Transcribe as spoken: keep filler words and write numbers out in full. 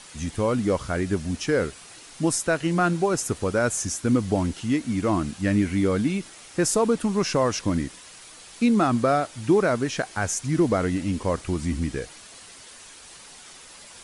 دیجیتال یا خرید ووچر مستقیما با استفاده از سیستم بانکی ایران یعنی ریالی حسابتون رو شارژ کنید. این منبع دو روش اصلی رو برای این کار توضیح میده.